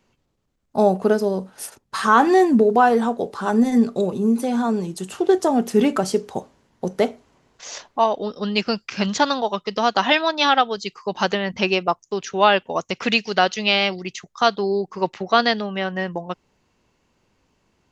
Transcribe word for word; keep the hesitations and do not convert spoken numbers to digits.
어, 그래서 반은 모바일 하고 반은 어, 인쇄한 이제 초대장을 드릴까 싶어. 어때? 아, 오- 언니, 그 괜찮은 것 같기도 하다. 할머니, 할아버지 그거 받으면 되게 막 또 좋아할 것 같아. 그리고 나중에 우리 조카도 그거 보관해 놓으면은 뭔가